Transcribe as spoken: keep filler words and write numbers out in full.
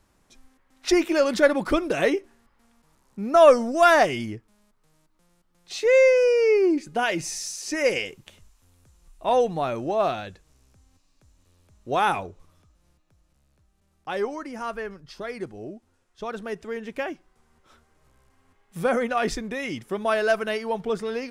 Cheeky little untradeable Kunde. No way. Jeez. That is sick. Oh, my word. Wow. I already have him tradable, so I just made three hundred K. Very nice indeed. From my eleven eighty-one plus La Liga.